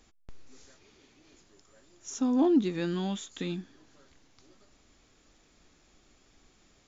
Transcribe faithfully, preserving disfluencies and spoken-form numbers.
салон девяностый